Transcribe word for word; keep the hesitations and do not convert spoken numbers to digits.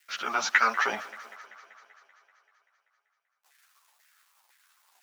in this country.